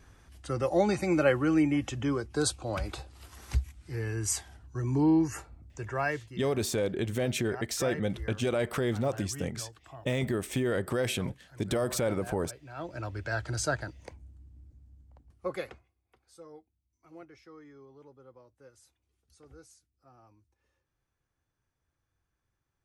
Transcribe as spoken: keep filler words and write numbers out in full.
So the only thing that I really need to do at this point is remove the drive gear. Yoda said, adventure, excitement, a Jedi craves not these things. Anger, fear, aggression, the dark side of the Force. Right now, and I'll be back in a second. Okay, so I wanted to show you a little bit about this. So this, um,